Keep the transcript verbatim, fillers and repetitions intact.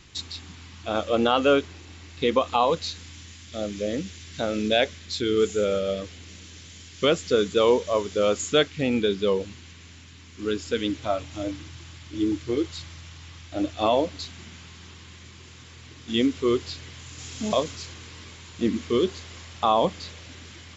uh, another cable out, and then connect to the first row of the second row receiving card, and input and out, input, out, input, out.